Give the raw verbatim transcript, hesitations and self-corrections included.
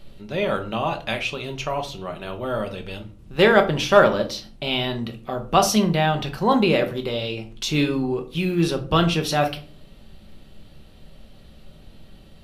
They are not actually in Charleston right now. Where are they, Ben? They're up in Charlotte and are busing down to Columbia every day to use a bunch of South